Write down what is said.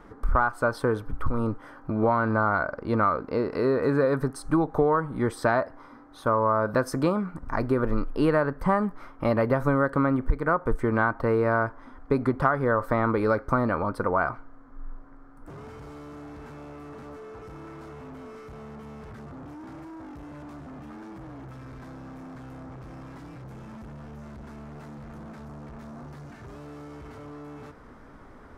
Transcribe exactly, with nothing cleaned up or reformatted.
processors between one, uh, you know, it, it, if it's dual core, you're set. So uh, that's the game. I give it an eight out of ten, and I definitely recommend you pick it up if you're not a uh, big Guitar Hero fan, but you like playing it once in a while.